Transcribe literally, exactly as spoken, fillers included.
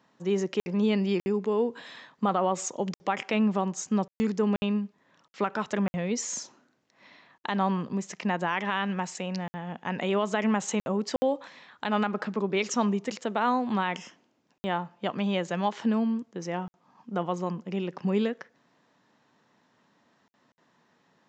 Deze keer niet in die ruwbouw, maar dat was op de parking van het natuurdomein vlak achter mijn huis. En dan moest ik naar daar gaan met zijn... Uh, en hij was daar met zijn auto. En dan heb ik geprobeerd van Dieter te bellen, maar ja, hij had mijn gsm afgenomen. Dus ja, dat was dan redelijk moeilijk.